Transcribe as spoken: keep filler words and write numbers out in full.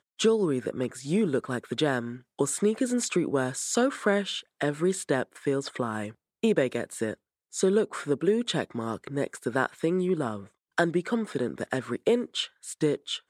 jewelry that makes you look like the gem, or sneakers and streetwear so fresh every step feels fly. eBay gets it. So look for the blue check mark next to that thing you love and be confident that every inch, stitch,